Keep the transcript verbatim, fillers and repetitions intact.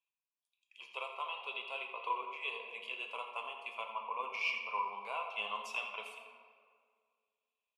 Il trattamento di tali patologie richiede trattamenti farmacologici prolungati e non sempre efficaci.